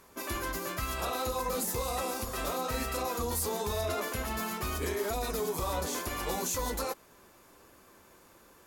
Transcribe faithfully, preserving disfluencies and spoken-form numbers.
Alors le soir, un étalon s'en va, et à nos vaches, on chante à